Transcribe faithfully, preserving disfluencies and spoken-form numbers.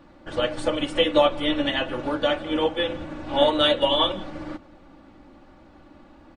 Like if somebody stayed logged in and they had their Word document open all night long,